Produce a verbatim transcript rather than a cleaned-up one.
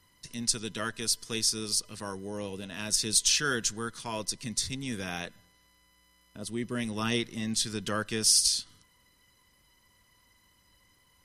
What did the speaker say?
into the darkest places of our world. And as his church, we're called to continue that as we bring light into the darkest